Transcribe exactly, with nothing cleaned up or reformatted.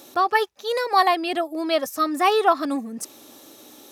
तपाईँ किन मलाई मेरो उमेर सम्झाइरहनुहुन्छ?